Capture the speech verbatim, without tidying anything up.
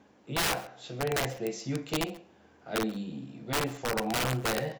Yeah, it's a very nice place. U K, I went for a month there.